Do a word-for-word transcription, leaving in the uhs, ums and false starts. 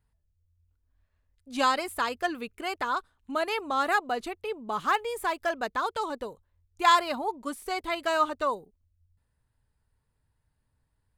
જ્યારે સાયકલ વિક્રેતા મને મારા બજેટની બહારની સાયકલ બતાવતો હતો ત્યારે હું ગુસ્સે થઈ ગયો હતો.